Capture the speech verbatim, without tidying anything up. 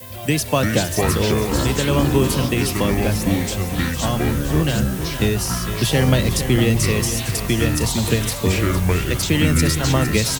Days Podcast. So, may dalawang goals ng Days Podcast. Um, una is to share my experiences, experiences ng friends ko, experiences ng mga guests